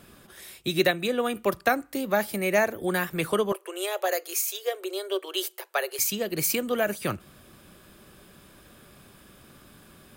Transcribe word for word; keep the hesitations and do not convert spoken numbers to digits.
Y que también lo más importante, va a generar una mejor oportunidad para que sigan viniendo turistas, para que siga creciendo la región.